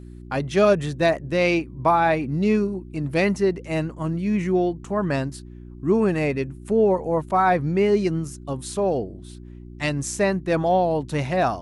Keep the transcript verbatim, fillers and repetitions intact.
I judge that they, by new, invented, and unusual torments, ruinated four or five millions of souls, and sent them all to hell.